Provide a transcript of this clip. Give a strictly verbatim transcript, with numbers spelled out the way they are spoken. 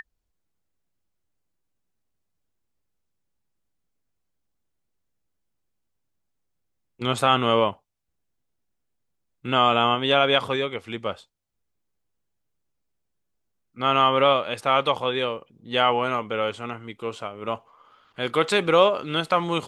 No estaba nuevo. No, la mamilla la había jodido que flipas. No, no, bro, estaba todo jodido. Ya, bueno, pero eso no es mi cosa, bro. El coche, bro, no está muy